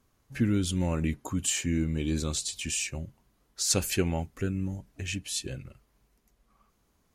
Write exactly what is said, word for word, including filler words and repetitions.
Scrupuleusement les coutumes et les institutions, s'affirmant pleinement égyptiennes.